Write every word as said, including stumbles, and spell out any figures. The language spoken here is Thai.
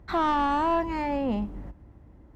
ท้าไง